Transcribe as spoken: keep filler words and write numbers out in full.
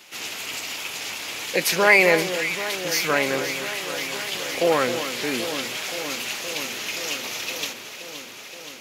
It's raining. It's raining. Pouring, too.